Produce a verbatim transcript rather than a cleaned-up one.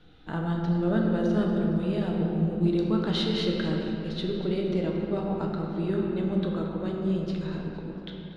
Abantu nibaba nibaza aha mirimo yaabo omu bwire bw'akasheshe kare ekirikureetera kubaho akavuyo n'emotoka kuba nyingi aha ruguuto.